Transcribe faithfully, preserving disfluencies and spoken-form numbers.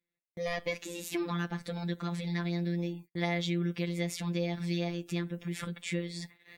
La perquisition dans l'appartement de Corville n'a rien donné. La géolocalisation des R V a été un peu plus fructueuse.